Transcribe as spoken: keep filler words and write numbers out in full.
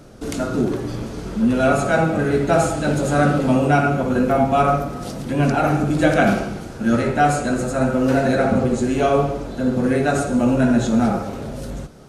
Satu, menyelaraskan prioritas dan sasaran pembangunan Kabupaten Kampar dengan arah kebijakan, prioritas dan sasaran pembangunan daerah Provinsi Riau dan prioritas pembangunan nasional.